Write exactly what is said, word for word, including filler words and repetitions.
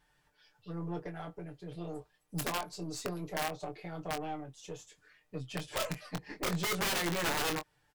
when I'm looking up, and if there's little dots in the ceiling tiles, I'll count all them. It's just, it's just, it's just what I do. I don't know.